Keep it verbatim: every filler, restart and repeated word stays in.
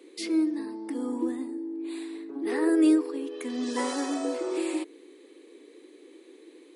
是那个吻，那年会更冷。